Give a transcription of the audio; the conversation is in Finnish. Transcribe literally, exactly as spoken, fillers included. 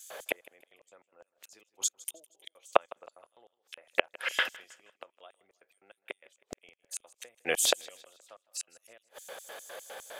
niin on semmoinen, että silloin kun sä tuut jostain, jota sä haluat tehdä, niin silloin tavallaan ihmiset näkee niin, että sä oot tehnyt sen, jolloin sä saat sen helppoa.